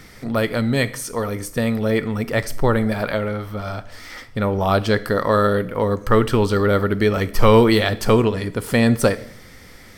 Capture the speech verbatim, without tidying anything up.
like a mix, or like staying late and like exporting that out of uh, you know, Logic or, or or Pro Tools or whatever to be like, to yeah, totally the fan site.